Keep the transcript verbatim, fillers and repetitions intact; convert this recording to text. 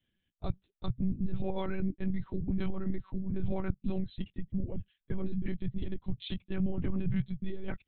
Att, att ni har en, en vision, ni har en mission, ni har ett långsiktigt mål. Det har ni brutit ner i kortsiktiga mål, det har ni brutit ner i